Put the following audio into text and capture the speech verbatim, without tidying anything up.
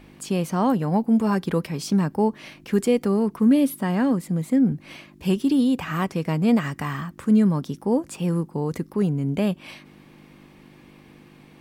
지에서 영어 공부하기로 결심하고 교재도 구매했어요. 웃음 웃음. 백 일이 다 돼가는 아가 분유 먹이고 재우고 듣고 있는데